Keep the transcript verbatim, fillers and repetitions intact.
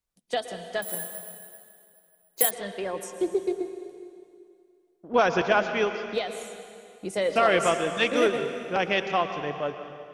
Justin, Justin. Justin Fields. What, I said Josh Fields? Yes. You said it Sorry twice. about this. They good. I can't talk today, but